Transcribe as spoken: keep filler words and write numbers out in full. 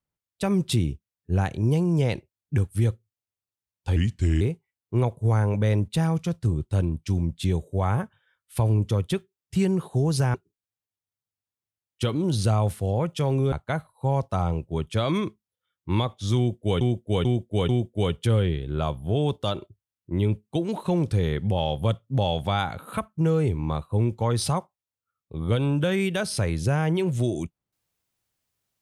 chăm chỉ lại nhanh nhẹn được việc. Thấy thế, Ngọc Hoàng bèn trao cho Tử Thần chùm chìa khóa, phong cho chức Thiên Khố Giang. Trẫm giao phó cho ngươi các kho tàng của trẫm. Mặc dù của của của của trời là vô tận, nhưng cũng không thể bỏ vật bỏ vạ khắp nơi mà không coi sóc. Gần đây đã xảy ra những vụ